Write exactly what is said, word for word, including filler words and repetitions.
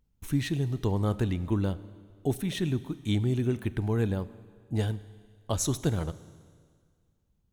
Official എന്ന് തോന്നാത്ത ലിങ്കുള്ള official look ഇമെയിലുകൾ കിട്ടുമ്പോഴെല്ലാം ഞാൻ അസ്വസ്ഥനാണ്.